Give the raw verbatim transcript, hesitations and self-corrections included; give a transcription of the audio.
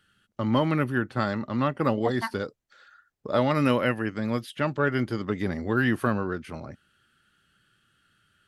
a moment of your time. I'm not going to waste it. I want to know everything. Let's jump right into the beginning. Where are you from originally?